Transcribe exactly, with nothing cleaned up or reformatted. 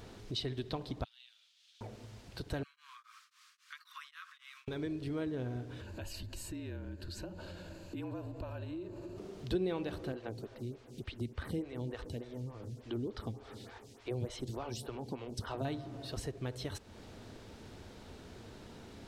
une échelle de temps qui paraît euh, totalement incroyable et on a même du mal euh, à se fixer euh, tout ça. Et on va vous parler de Néandertal d'un côté et puis des pré-néandertaliens euh, de l'autre. Et on va essayer de voir justement comment on travaille sur cette matière.